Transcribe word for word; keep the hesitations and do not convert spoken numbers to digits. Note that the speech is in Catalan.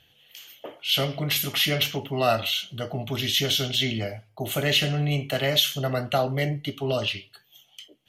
Són construccions populars, de composició senzilla, que ofereixen un interès fonamentalment tipològic.